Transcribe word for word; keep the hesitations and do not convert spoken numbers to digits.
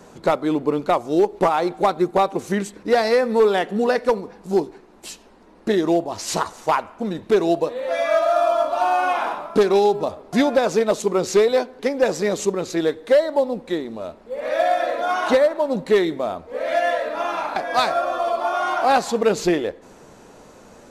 de cabelo branco, avô, pai, quatro de quatro filhos. E aí, moleque, moleque é um... Peroba, safado, comigo, peroba. Peroba! Peroba. Viu o desenho na sobrancelha? Quem desenha a sobrancelha, queima ou não queima? Queima! Queima ou não queima? Queima! Vai, vai. Olha a sobrancelha.